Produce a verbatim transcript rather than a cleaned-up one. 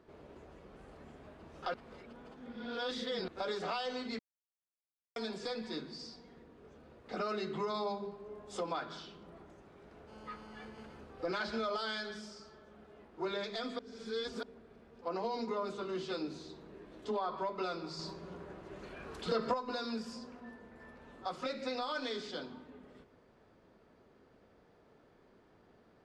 A nation that is highly dependent on incentives can only grow so much. The National Alliance will lay emphasis on homegrown solutions to our problems, to the problems afflicting our nation.